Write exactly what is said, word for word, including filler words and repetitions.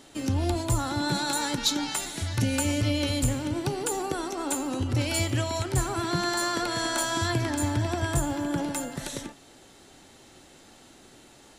आज तेरे नाम पे रोना आया।